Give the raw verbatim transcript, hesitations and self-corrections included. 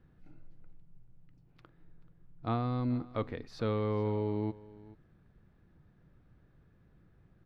Um, okay, so